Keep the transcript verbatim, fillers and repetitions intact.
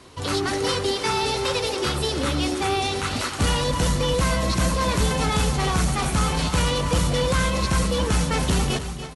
Ich mach dir die Welt, bitte, bitte, wie sie mir gefällt. Hey, Pippi Langstrumpf, tolle Winkelei, verlockt das Ball. Hey, Pippi Langstrumpf, die macht, was ihr gefällt.